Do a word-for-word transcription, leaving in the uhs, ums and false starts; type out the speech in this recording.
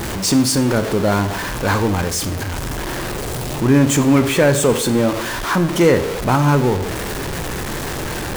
짐승 같도다 라고 말했습니다. 우리는 죽음을 피할 수 없으며 함께 망하고